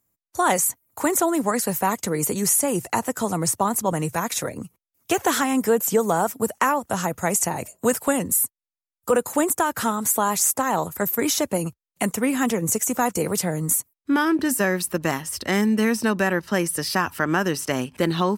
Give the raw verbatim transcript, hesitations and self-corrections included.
Plus, Quince only works with factories that use safe, ethical, and responsible manufacturing. Get the high-end goods you'll love without the high price tag with Quince. Go to quince.com slash style for free shipping and three sixty-five day returns. Mom deserves the best, and there's no better place to shop for Mother's Day than Whole